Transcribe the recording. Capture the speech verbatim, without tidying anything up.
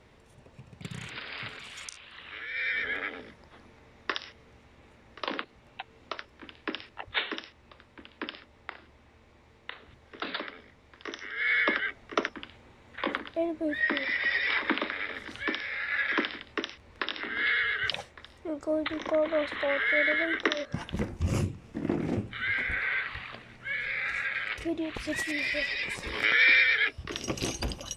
El bekliyor. Going to go to start the video. Video execution.